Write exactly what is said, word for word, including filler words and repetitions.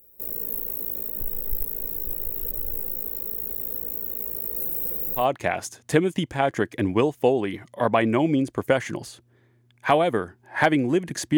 Podcast, Timothy Patrick and Will Foley are by no means professionals. However, having lived experience